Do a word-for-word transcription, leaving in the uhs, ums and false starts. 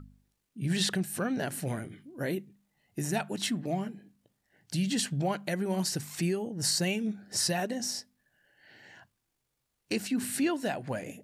You just confirm that for him, right? Is that what you want? Do you just want everyone else to feel the same sadness? If you feel that way,